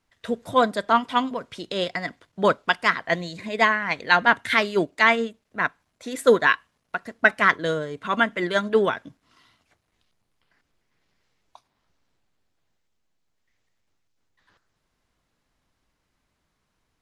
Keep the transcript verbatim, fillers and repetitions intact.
ทุกคนจะต้องท่องบท พี เอ อันเนี้ยบทประกาศอันนี้ให้ได้แล้วแบบใครอยู่ใกล้แบบที่สุดอะประประกาศเลยเพราะมันเป็นเรื่องด่วน